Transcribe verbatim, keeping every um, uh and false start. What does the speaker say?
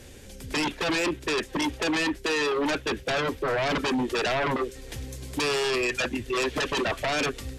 Tristemente, tristemente un atentado cobarde, miserable de las disidencias de la FARC,